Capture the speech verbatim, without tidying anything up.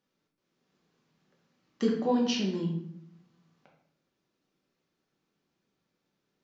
ты конченный